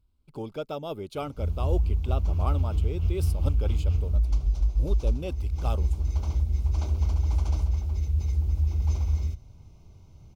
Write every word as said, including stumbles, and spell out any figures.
કોલકાતામાં વેચાણકર્તાઓ કેટલા દબાણમાં છે તે સહન કરી શકતો નથી. હું તેમને ધિક્કારું છું.